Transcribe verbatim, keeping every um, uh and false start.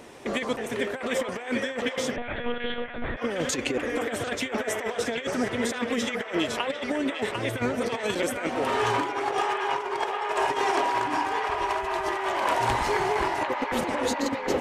W biegu niestety wkradły się błędy. Pierwszy Czykier. Trochę straciłem przez to właśnie rytm i musiałem później gonić. Ale ogólnie jestem zadowolony z występu.